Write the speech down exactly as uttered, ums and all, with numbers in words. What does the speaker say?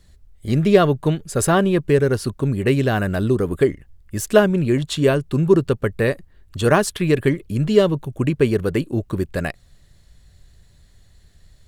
இந்தியாவுக்கும் சசானியப் பேரரசுக்கும் இடையிலான நல்லுறவுகள் இஸ்லாமின் எழுச்சியால் துன்புறுத்தப்பட்ட ஜொராஸ்ட்ரியர்கள் இந்தியாவுக்கு குடிபெயர்வதை ஊக்குவித்தன.